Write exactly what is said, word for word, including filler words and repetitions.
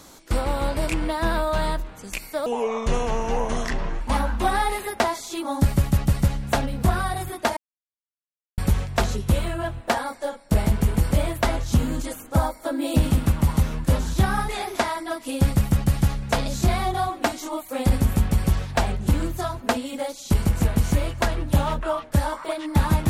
Calling now after so long. Now what is it that she wants? Tell me what is it that did she hear about the brand new biz that you just bought for me? Cause y'all didn't have no kids, didn't share no mutual friends, and you told me that she turned trick when y'all broke up and I